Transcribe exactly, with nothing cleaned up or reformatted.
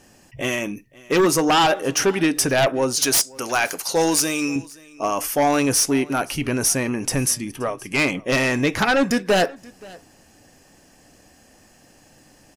And it was a lot attributed to that was just the lack of closing, uh, falling asleep, not keeping the same intensity throughout the game. And they kind of did that